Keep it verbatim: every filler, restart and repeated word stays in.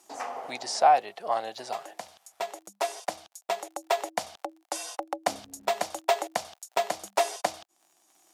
we decided on a design.